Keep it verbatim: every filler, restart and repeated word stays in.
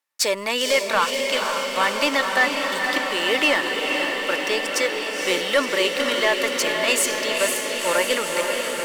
ചെന്നൈയിലെ ട്രാഫിക്കിൽ വണ്ടി നിർത്താൻ എനിക്ക് പേടിയാണ്. പ്രത്യേകിച്ച് ബെല്ലും ബ്രേക്കുമില്ലാത്ത ചെന്നൈ സിറ്റി ബസ് പുറകിലുണ്ട്.